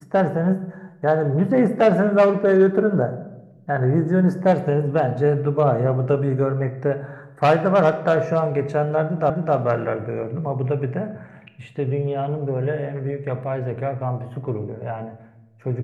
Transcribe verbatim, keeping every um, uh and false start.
İsterseniz yani müze isterseniz Avrupa'ya götürün de. Yani vizyon isterseniz bence Dubai, Abu Dhabi'yi görmekte fayda var. Hatta şu an geçenlerde de, de haberlerde gördüm. Abu Dhabi'de işte dünyanın böyle en büyük yapay zeka kampüsü kuruluyor. Yani çocuk